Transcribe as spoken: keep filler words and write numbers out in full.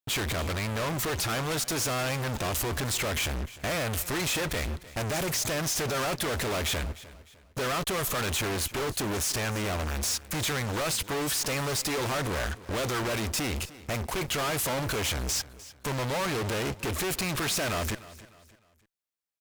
Furniture company known for timeless design and thoughtful construction, and free shipping, and that extends to their outdoor collection. Their outdoor furniture is built to withstand the elements, featuring rust-proof stainless steel hardware, weather-ready teak, and quick-dry foam cushions. For Memorial Day, get fifteen percent off your